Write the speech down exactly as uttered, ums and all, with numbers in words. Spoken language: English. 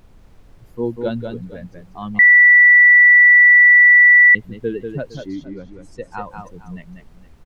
Before guns were invented, armies if a bullet touched you, you had to sit out until the next day.